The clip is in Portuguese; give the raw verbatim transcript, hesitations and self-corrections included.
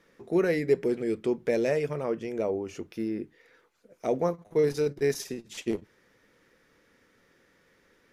Procura aí depois no YouTube Pelé e Ronaldinho Gaúcho, que alguma coisa desse tipo.